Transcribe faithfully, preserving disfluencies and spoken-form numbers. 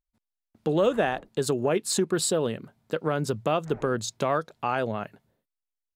Below that is a white supercilium that runs above the bird's dark eye line.